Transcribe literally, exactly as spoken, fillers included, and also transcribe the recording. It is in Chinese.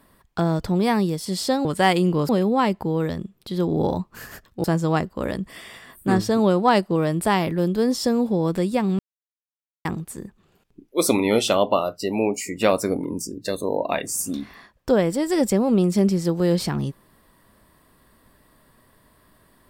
呃，同样也是生活在英国，身为外国人，就是我，我算是外国人。那身为外国人在伦敦生活的样样子，为什么你会想要把节目取叫这个名字，叫做 I C？ 对，就是这个节目名称，其实我有想一，